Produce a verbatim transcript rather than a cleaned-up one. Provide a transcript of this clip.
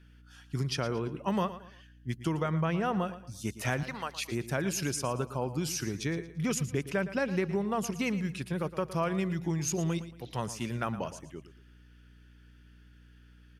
Yılın çağı olabilir ama Victor Wembanyama yeterli maç ve yeterli süre sahada kaldığı sürece biliyorsun beklentiler LeBron'dan sonraki en büyük yetenek, hatta tarihin en büyük oyuncusu olmayı potansiyelinden bahsediyordu.